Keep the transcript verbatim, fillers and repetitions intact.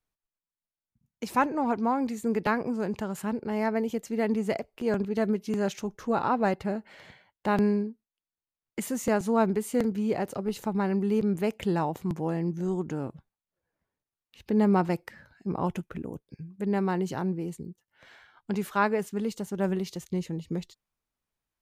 Ich fand nur heute Morgen diesen Gedanken so interessant. Naja, wenn ich jetzt wieder in diese App gehe und wieder mit dieser Struktur arbeite, dann ist es ja so ein bisschen wie, als ob ich von meinem Leben weglaufen wollen würde. Ich bin dann mal weg im Autopiloten, bin dann mal nicht anwesend. Und die Frage ist, will ich das oder will ich das nicht? Und ich möchte